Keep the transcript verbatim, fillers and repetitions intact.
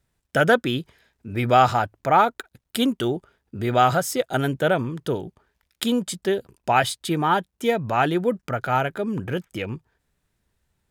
तदपि विवाहात् प्राक् किन्तु विवाहस्य अनन्तरं तु किञ्चित् पाश्चिमात्यबालिवुड् प्रकारकं नृत्यं